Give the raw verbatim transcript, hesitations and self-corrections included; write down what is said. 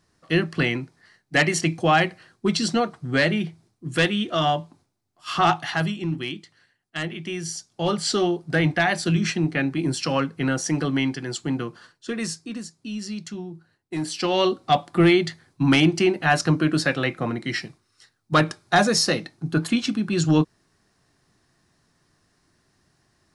airplane that is required, which is not very, very uh, heavy in weight. And it is also, the entire solution can be installed in a single maintenance window. So it is, it is easy to install, upgrade, maintain as compared to satellite communication. But as I said, the three G P Ps work